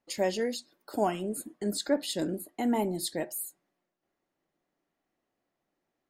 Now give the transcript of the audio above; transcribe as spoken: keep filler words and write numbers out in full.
treasures, coins, inscriptions, and manuscripts.